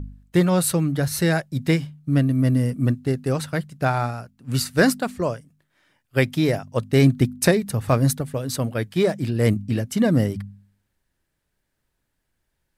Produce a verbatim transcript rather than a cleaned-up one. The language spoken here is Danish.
Det er noget, som jeg ser i det, men, men, men det, det er også rigtigt, der hvis venstrefløjen regerer, og det er en diktator fra venstrefløjen, som regerer i land i Latinamerika,